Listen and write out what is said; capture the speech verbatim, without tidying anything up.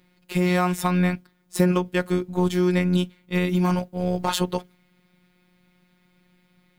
慶安さんねん、せんろっぴゃくごじゅうねんに、えー、今の場所と